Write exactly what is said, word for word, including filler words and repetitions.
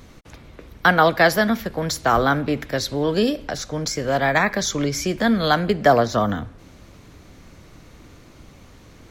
En el cas de no fer constar l'àmbit que es vulgui, es considerarà que sol·liciten l'àmbit de la zona.